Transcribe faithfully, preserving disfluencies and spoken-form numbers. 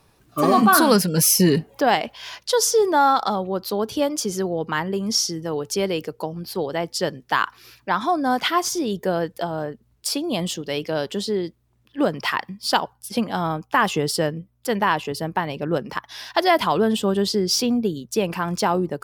这么棒、哦、做了什么事？对，就是呢呃，我昨天其实我蛮临时的，我接了一个工作，我在政大，然后呢它是一个呃青年署的一个就是论坛，少呃大学生政大的学生办了一个论坛，他就在讨论说就是心理健康教育的